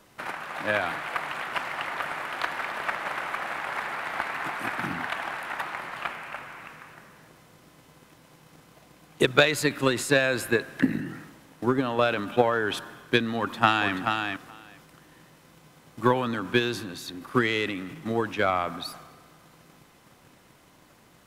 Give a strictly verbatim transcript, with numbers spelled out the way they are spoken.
Yeah. It basically says that we're going to let employers spend more time, more time growing their business and creating more jobs